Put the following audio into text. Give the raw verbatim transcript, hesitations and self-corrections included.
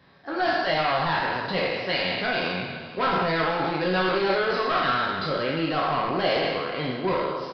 Unless they all happen to take the same train, one pair won't even know the other is around until they meet up on a lake or in the woods.